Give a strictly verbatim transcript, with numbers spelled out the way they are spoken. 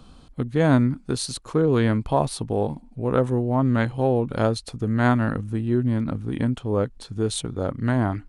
Again, this is clearly impossible, whatever one may hold as to the manner of the union of the intellect to this or that man.